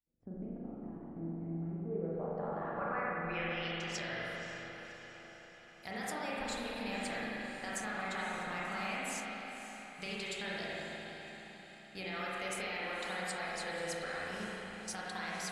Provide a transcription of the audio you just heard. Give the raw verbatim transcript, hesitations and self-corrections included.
So think about that and, and mindfully reflect on that. What do I really deserve? And that's only a question you can answer. That's not my job with my clients. They determine. You know, if they say I worked hard so I deserve this brownie, sometimes